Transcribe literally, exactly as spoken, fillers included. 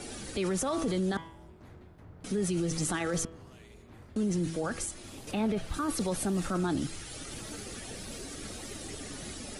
They resulted in nothing. Lizzie was desirous of spoons and forks, and if possible, some of her money.